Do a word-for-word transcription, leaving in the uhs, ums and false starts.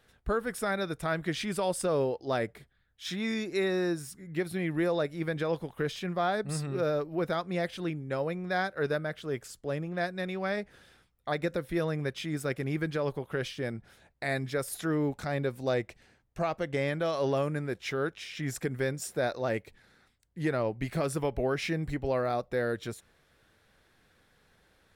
perfect sign of the time, because she's also like, she is gives me real like evangelical Christian vibes mm-hmm. uh, without me actually knowing that or them actually explaining that in any way. I get the feeling that she's like an evangelical Christian, and just through kind of like propaganda alone in the church, she's convinced that like, you know, because of abortion, people are out there just